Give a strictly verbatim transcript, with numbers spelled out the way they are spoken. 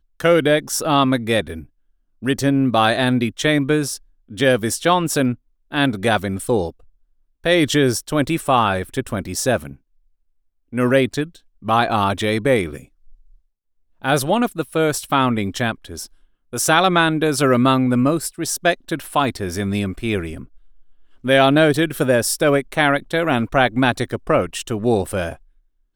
Codex Armageddon, written by Andy Chambers, Jervis Johnson, and Gavin Thorpe. Pages twenty-five to twenty-seven. Narrated by R J Bailey. As one of the first founding chapters, the Salamanders are among the most respected fighters in the Imperium. They are noted for their stoic character and pragmatic approach to warfare.